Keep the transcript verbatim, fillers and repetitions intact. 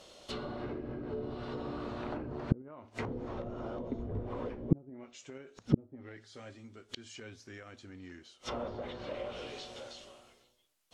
There we are. Nothing much to it, nothing very exciting, but just shows the item in use.